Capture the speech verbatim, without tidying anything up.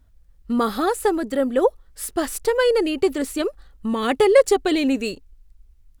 మహాసముద్రంలో స్పష్టమైన నీటి దృశ్యం మాటల్లో చెప్పలేనిది.